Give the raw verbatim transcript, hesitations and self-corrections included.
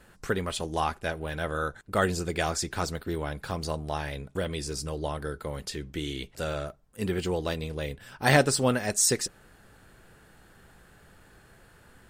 pretty much a lock that whenever Guardians of the Galaxy Cosmic Rewind comes online, Remy's is no longer going to be the individual lightning lane. I had this one at six.